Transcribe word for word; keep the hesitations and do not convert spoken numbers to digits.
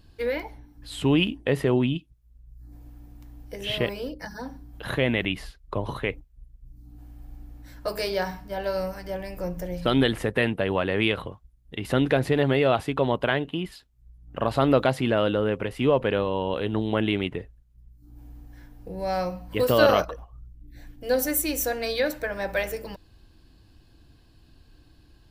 ¿Escribe? Sui, S U I, ge- S O I, ajá. Generis, con G. Ok, ya, ya lo, ya lo encontré. Son del setenta igual, es viejo. Y son canciones medio así como tranquis, rozando casi lo, lo depresivo, pero en un buen límite. Wow. Y es Justo, todo rock. no sé si son ellos, pero me parece como